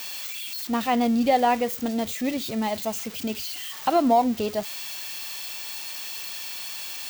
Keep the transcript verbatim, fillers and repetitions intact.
Nach einer Niederlage ist man natürlich immer etwas geknickt, aber morgen geht das.